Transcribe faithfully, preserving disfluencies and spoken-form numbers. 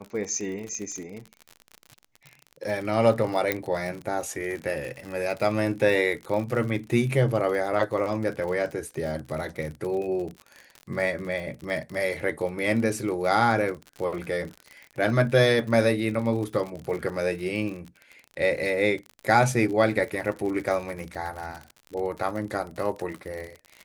Pues sí, sí, sí. Eh, no lo tomaré en cuenta, sí, te, inmediatamente compre mi ticket para viajar a Colombia, te voy a testear para que tú me, me, me, me recomiendes lugares, porque realmente Medellín no me gustó mucho, porque Medellín eh, eh, es casi igual que aquí en República Dominicana. Bogotá me encantó porque